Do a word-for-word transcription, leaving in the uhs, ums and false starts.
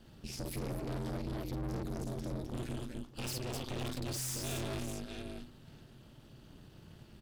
Ich so viel hast du das auch gemacht, dass